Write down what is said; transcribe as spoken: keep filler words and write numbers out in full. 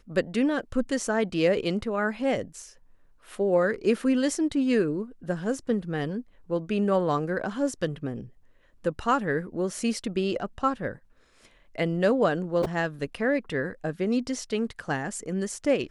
But do not put this idea into our heads. For if we listen to you, the husbandman will be no longer a husbandman. The potter will cease to be a potter, and no one will have the character of any distinct class in the state.